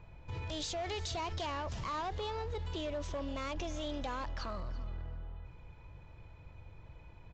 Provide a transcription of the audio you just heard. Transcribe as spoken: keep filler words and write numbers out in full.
Be sure to check out Alabama the Beautiful Magazine dot com.